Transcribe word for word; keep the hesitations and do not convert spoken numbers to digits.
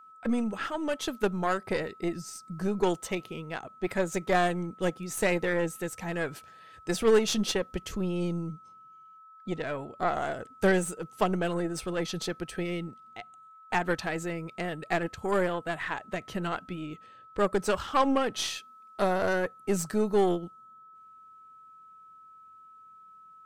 I mean, how much of the market is Google taking up? Because again, like you say, there is this kind of this relationship between, you know, uh, there is fundamentally this relationship between advertising and editorial that ha- that cannot be broken. So how much uh, is Google